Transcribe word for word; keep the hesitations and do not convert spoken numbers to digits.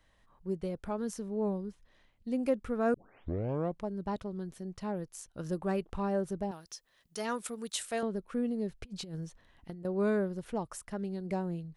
with their promise of warmth, lingered provoked upon the battlements and turrets of the great piles about, down from which fell the crooning of pigeons and the whir of the flocks coming and going.